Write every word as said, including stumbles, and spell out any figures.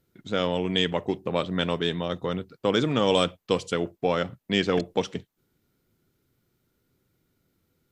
se on ollut niin vakuuttavaa se meno viime aikoina, että oli semmoinen olo, että tosta se uppoaa ja niin se upposkin.